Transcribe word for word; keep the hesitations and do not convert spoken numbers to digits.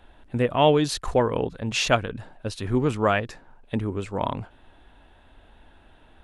and they always quarreled and shouted as to who was right and who was wrong.